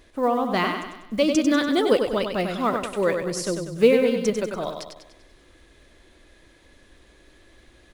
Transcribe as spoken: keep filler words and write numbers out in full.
For all that, they did not know it quite by heart, for it was so very difficult.